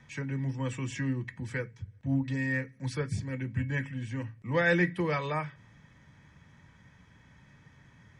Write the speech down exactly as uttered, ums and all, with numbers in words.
sur des mouvements sociaux qui pour faire pour gagner un sentiment de plus d'inclusion. Loi électorale là